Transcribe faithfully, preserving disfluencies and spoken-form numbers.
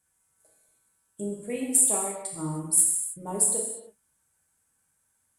In prehistoric times, most of